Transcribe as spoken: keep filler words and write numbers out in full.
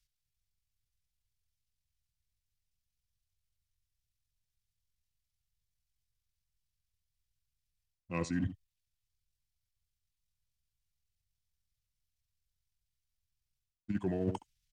Ah, sí. Sí, como,